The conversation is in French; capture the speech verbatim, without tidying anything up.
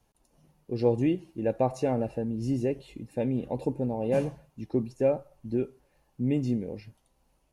Aujourd'hui, il appartient à la famille Žižek, une famille entrepreneuriale du comitat de Međimurje.